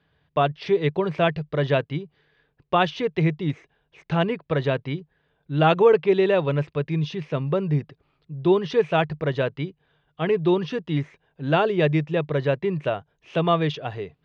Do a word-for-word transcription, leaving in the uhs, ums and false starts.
पाचशे एकोणसाठ प्रजाती, पाचशे तेहतीस स्थानिक प्रजाती, लागवड केलेल्या वनस्पतींशी संबंधित दोनशे साठ प्रजाती आणि दोनशे तीस लाल यादीतल्या प्रजातींचा समावेश आहे.